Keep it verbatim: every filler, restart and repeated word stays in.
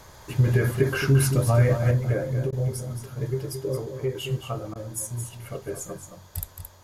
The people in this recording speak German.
Mit der Flickschusterei einiger Änderungsanträge des Europäischen Parlaments nicht verbessern.